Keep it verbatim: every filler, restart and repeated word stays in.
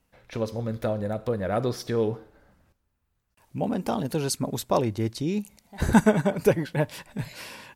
Čo vás momentálne naplňa radosťou? Momentálne to, že sme uspali deti, takže